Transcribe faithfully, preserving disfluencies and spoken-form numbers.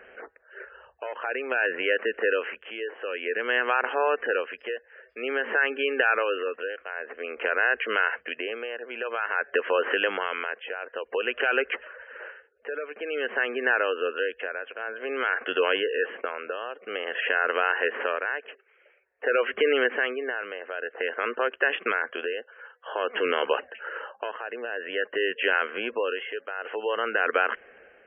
آخرین وضعیت ترافیکی سایر محورها: ترافیک نیمه سنگین در آزادراه قزوین کرج، محدوده مهرویلا و حد فاصل محمدشهر تا پل کلک. ترافیک نیمه سنگین در آزادراه کرج قزوین، محدوده‌های استاندارد، مهرشهر و حصارک. ترافیک نیمه سنگین در محور تهران پاکدشت، محدوده خاتون آباد. آخرین وضعیت جوی: بارش برف و باران در برخی